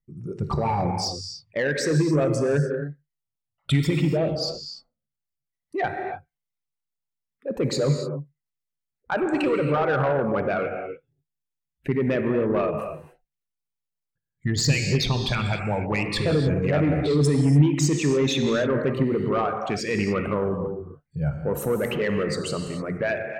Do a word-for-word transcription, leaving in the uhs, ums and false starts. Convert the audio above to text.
the, the clouds. Eric says he loves her. Do you think he does? Yeah. I think so. I don't think he would have brought her home without it if he didn't have real love. You're saying his hometown had more weight to it than the others. It was a unique situation where I don't think he would have brought just anyone home. Yeah. Or for the cameras or something like that.